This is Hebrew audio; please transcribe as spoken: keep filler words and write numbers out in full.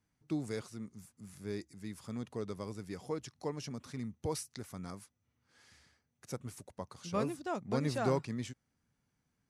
ואיך זה, ו, ויבחנו את כל הדבר הזה, ויכול להיות שכל מה שמתחיל עם פוסט לפניו, קצת מפוקפק עכשיו. בוא נבדוק, בוא, בוא נבדוק אם מישהו...